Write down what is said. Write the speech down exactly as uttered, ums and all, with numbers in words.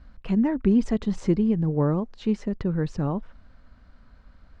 "Can there be such a city in the world?" she said to herself.